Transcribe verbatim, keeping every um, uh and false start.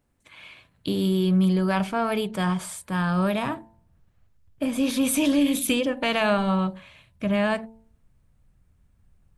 Y mi lugar favorito hasta ahora es difícil de decir, pero creo